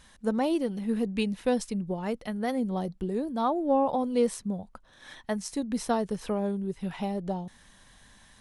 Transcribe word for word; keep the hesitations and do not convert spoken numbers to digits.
The maiden, who had been first in white and then in light blue, now wore only a smock, and stood beside the throne with her hair down.